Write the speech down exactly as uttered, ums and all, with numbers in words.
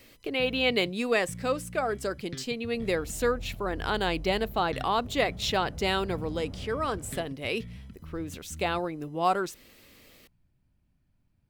Canadian and U S Coast Guards are continuing their search for an unidentified object shot down over Lake Huron Sunday. The crews are scouring the waters.